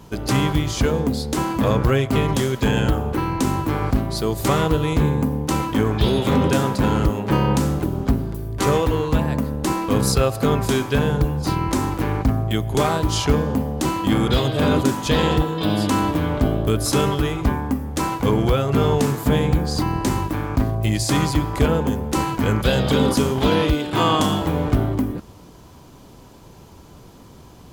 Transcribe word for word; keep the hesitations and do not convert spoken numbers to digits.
The T V shows are breaking you down. So finally, you're moving downtown. Total lack of self-confidence. You're quite sure you don't have a chance. But suddenly, a well-known face, he sees you coming and then turns away. Oh.